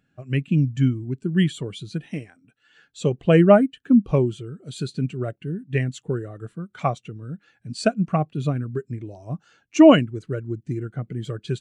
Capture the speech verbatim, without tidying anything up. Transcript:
about making do with the resources at hand. So playwright, composer, assistant director, dance choreographer, costumer, and set and prop designer Brittany Law joined with Redwood Theater Company's artistic